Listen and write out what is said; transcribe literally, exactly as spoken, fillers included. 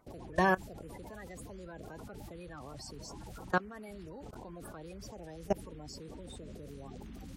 popular que aprofiten aquesta llibertat per fer-hi negocis, tant venent-lo com oferint serveis de formació i consultoria.